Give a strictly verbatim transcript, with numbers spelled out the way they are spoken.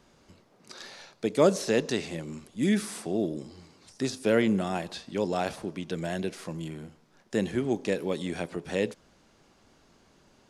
But God said to him, "You fool, this very night your life will be demanded from you. Then who will get what you have prepared?"